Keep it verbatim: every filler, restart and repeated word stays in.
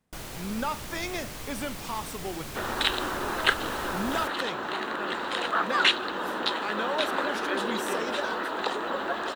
Nothing is impossible with God. Nothing. Now, I know as Christians we say that,